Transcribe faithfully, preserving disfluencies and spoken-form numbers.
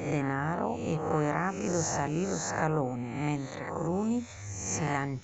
denaro e poi rapido salì lo scalone, mentre Cruni si lanciò